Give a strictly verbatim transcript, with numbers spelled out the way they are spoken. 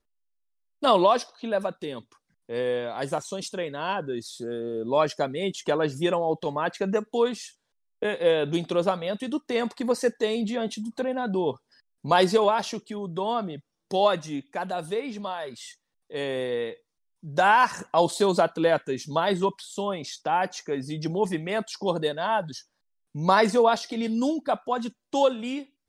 Não, lógico que leva tempo. É, as ações treinadas, é, logicamente, que elas viram automáticas depois é, é, do entrosamento e do tempo que você tem diante do treinador. Mas eu acho que o Domi pode cada vez mais é, dar aos seus atletas mais opções táticas e de movimentos coordenados, mas eu acho que ele nunca pode tolir